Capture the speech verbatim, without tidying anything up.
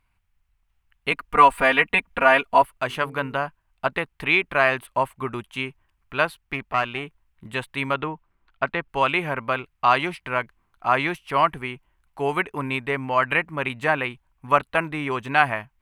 ਇੱਕ prophylactic trial of ashwagandha ਅਤੇ three trials of guduchi plus pippali, yashtimadhu ਅਤੇ ਪੌਲੀਹਰਬਲ ਆਯੁਸ਼ ਡਰੱਗ ਆਯੁਸ਼ ਚੋਂਹਠ ਵੀ ਕੋਵਿਡ ਉੱਨੀ ਦੇ ਮੌਡਰੇਟ ਮਰੀਜ਼ਾਂ ਲਈ ਵਰਤਣ ਦੀ ਯੋਜਨਾ ਹੈ।